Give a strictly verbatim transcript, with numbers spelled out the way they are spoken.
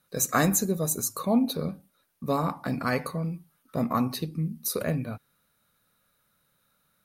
Das Einzige, was es konnte, war, ein Icon beim Antippen zu ändern.